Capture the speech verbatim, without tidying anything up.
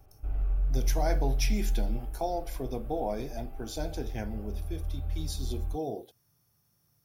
The tribal chieftain called for the boy and presented him with fifty pieces of gold.